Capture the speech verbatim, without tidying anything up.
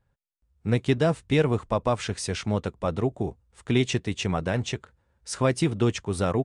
Накидав первых попавшихся шмоток под руку, в клетчатый чемоданчик, схватив дочку за руку,